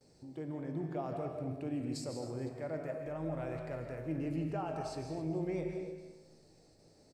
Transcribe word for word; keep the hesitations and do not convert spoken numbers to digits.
non educato dal punto di vista proprio del karate, della morale del karate. Quindi evitate, secondo me,